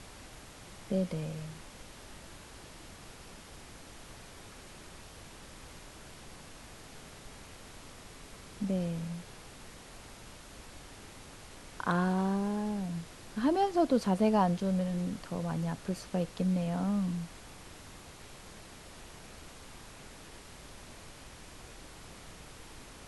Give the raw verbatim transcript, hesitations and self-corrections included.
네네. 네. 아. 하면서도 자세가 안 좋으면 더 많이 아플 수가 있겠네요.